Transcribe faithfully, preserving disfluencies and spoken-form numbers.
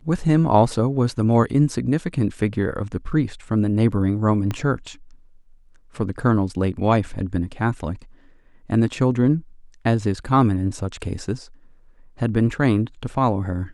With him also was the more insignificant figure of the priest from the neighboring Roman church, for the colonel's late wife had been a Catholic, and the children, as is common in such cases, had been trained to follow her.